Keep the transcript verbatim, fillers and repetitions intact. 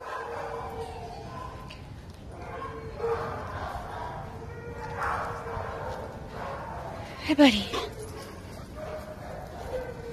Hey, buddy.